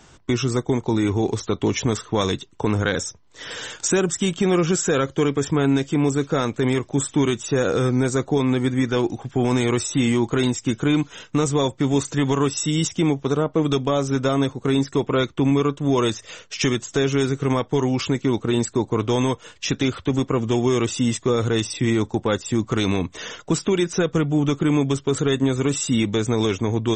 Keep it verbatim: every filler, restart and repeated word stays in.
пише закон, коли його остаточно схвалить Конгрес. Сербський кінорежисер, актор і письменник і музикант Емір Кустуриця незаконно відвідав окупований Росією український Крим, назвав півострів російським і потрапив до бази даних українського проекту «Миротворець», що відстежує, зокрема, порушників українського кордону чи тих, хто виправдовує російську агресію і окупацію Криму. Кустуриця прибув до Криму безпосередньо з Росії без належного дозволу